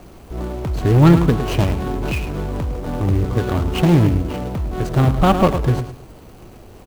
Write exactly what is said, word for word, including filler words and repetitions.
So you want to click change. When you click on change, it's going to pop up this